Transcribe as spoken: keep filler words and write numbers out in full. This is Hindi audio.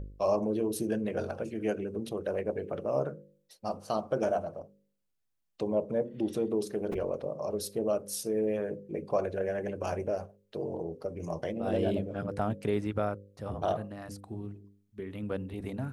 और मुझे उसी दिन निकलना था क्योंकि अगले दिन छोटे भाई का पेपर था और सांप सांप पे घर आना था। तो मैं अपने दूसरे दोस्त के घर गया हुआ था और उसके बाद से लाइक कॉलेज वगैरह के लिए बाहर ही था, तो कभी मौका ही नहीं मिला भाई जाने का। मैं बताऊँ क्रेजी बात, जब हमारा हाँ। नया स्कूल बिल्डिंग बन रही थी ना,